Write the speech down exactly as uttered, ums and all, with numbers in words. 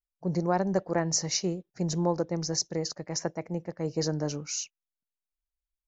Continuaren decorant-se així fins molt de temps després que aquesta tècnica caigués en desús.